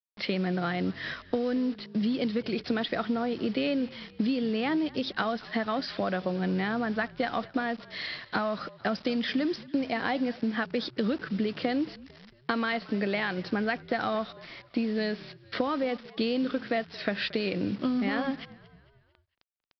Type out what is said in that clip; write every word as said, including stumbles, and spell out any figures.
Themen rein? Und wie entwickle ich zum Beispiel auch neue Ideen? Wie lerne ich aus Herausforderungen? Ja, man sagt ja oftmals, auch aus den schlimmsten Ereignissen habe ich rückblickend am meisten gelernt. Man sagt ja auch, dieses Vorwärtsgehen, rückwärts verstehen. Mhm. Ja?